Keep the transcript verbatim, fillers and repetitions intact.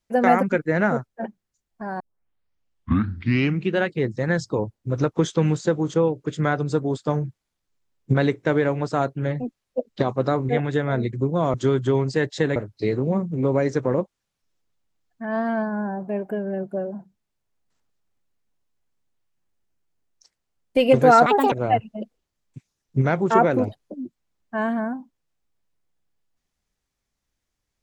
तो मैं तो काम करते हैं ना, हाँ। गेम की तरह खेलते हैं ना इसको। मतलब कुछ तुम मुझसे पूछो, कुछ मैं तुमसे पूछता हूँ। मैं लिखता भी रहूंगा साथ में। क्या पता ये मुझे, मैं लिख दूंगा और जो जो उनसे अच्छे लगे दे दूंगा, लो भाई से पढ़ो। हाँ बिल्कुल बिल्कुल। ठीक है, तो तो फिर आप स्टार्ट पूछो कर रहा है। पहले। मैं पूछू आप पहला। पूछो। हाँ हाँ।